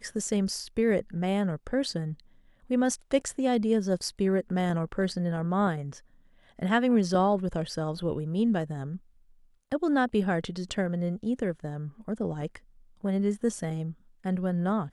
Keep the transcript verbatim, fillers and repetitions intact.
the same spirit, man, or person, we must fix the ideas of spirit, man, or person in our minds, and having resolved with ourselves what we mean by them, it will not be hard to determine in either of them, or the like, when it is the same, and when not.